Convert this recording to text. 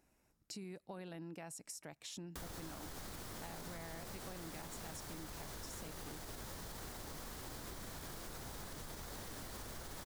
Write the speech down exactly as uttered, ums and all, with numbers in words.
to oil and gas extraction that we know, uh, where the oil and gas has been kept safely.